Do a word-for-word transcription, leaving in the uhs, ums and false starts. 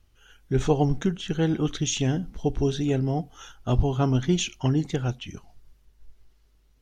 Le Forum culturel autrichien propose également un programme riche en littérature.